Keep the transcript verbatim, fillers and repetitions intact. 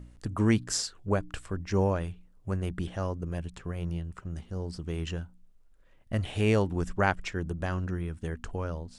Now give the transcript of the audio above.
The Greeks wept for joy when they beheld the Mediterranean from the hills of Asia, and hailed with rapture the boundary of their toils.